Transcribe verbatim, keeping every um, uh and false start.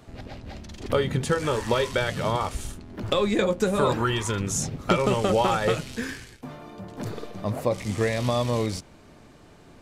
Oh, you can turn the light back off. Oh yeah, what the hell? For reasons. I don't know why. I'm fucking Grandmama was